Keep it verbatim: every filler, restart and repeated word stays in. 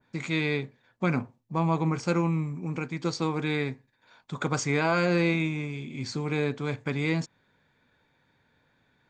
Así que, bueno, vamos a conversar un, un ratito sobre tus capacidades y, y sobre tu experiencia.